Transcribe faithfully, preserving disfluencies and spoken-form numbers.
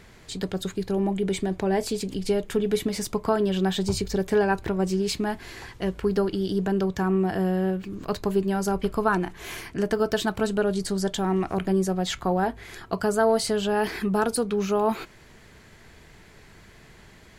do placówki, którą moglibyśmy polecić i gdzie czulibyśmy się spokojnie, że nasze dzieci, które tyle lat prowadziliśmy, pójdą i, i będą tam y, odpowiednio zaopiekowane. Dlatego też na prośbę rodziców zaczęłam organizować szkołę. Okazało się, że bardzo dużo